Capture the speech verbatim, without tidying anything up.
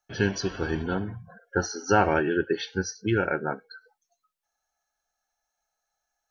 Mitteln zu verhindern, dass Sarah ihr Gedächtnis wiedererlangt.